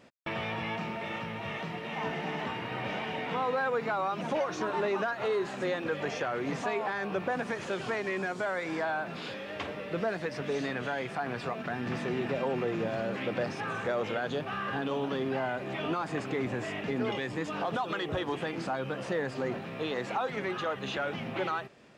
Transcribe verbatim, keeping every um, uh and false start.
Well, there we go. Unfortunately, that is the end of the show, you see, and the benefits of being in a very, uh, the benefits of being in a very famous rock band, you see, you get all the uh, the best girls around you, and all the uh, nicest geezers in the business. Not many people think so, but seriously, he is. I hope you've enjoyed the show. Good night.